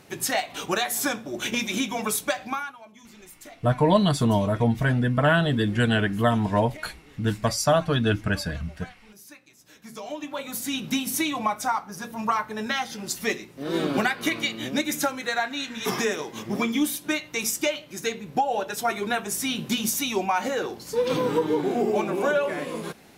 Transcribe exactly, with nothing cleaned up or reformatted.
La colonna sonora comprende brani del genere glam rock del passato e del presente. The only way you see D C on my top is if I'm rocking the Nationals fitted. Mm. When I kick it, niggas tell me that I need me a deal. But when you spit, they skate because they be bored. That's why you'll never see D C on my hills. On the real.